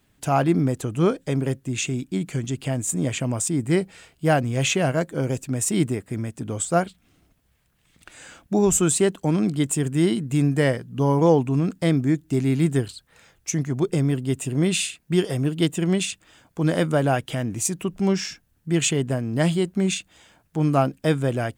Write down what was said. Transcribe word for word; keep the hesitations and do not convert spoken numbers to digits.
Talim metodu emrettiği şeyi ilk önce kendisinin yaşamasıydı. Yani yaşayarak öğretmesiydi kıymetli dostlar. Bu hususiyet onun getirdiği dinde doğru olduğunun en büyük delilidir. Çünkü bu emir getirmiş, bir emir getirmiş, bunu evvela kendisi tutmuş, bir şeyden nehyetmiş, bundan evvela